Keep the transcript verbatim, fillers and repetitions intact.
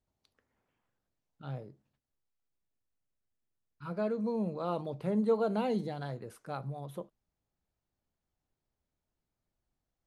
はい。上がる分はもう天井がないじゃないですか。もうそ、